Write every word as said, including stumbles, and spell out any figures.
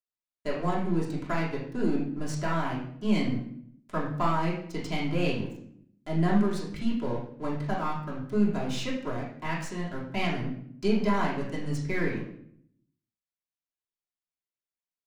that one who is deprived of food must die in from five to ten days, and numbers of people, when cut off from food by shipwreck, accident, or famine, did die within this period.